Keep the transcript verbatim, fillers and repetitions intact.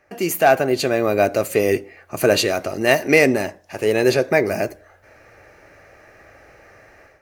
Tisztát tanítsa meg magát a férj a feleség által. Ne? Miért ne? Hát egy rendeset meg lehet.